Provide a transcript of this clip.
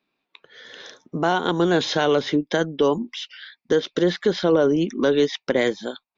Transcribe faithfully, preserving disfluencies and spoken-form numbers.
Va amenaçar la ciutat d'Homs després que Saladí l'hagués presa.